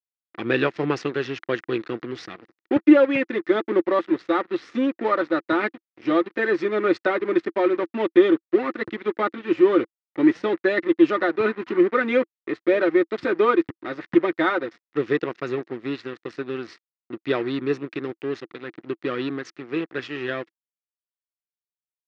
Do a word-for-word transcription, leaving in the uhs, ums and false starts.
A melhor formação que a gente pode pôr em campo no sábado. O Piauí entra em campo no próximo sábado, cinco horas da tarde, joga em Teresina no Estádio Municipal Lindolfo Monteiro, contra a equipe do quatro de julho. Comissão técnica e jogadores do time rubro-negro espera ver torcedores nas arquibancadas. Aproveita para fazer um convite aos torcedores do Piauí, mesmo que não torçam pela equipe do Piauí, mas que venham prestigiar